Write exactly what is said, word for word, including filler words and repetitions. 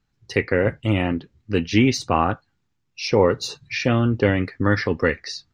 ticker and the G-spot shorts shown during commercial breaks.